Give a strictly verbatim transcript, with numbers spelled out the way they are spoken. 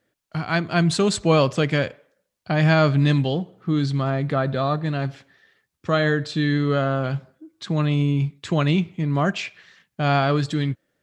I'm I'm so spoiled. It's like a, I have Nimble, who's my guide dog, and I've prior to uh, twenty twenty in March, uh, I was doing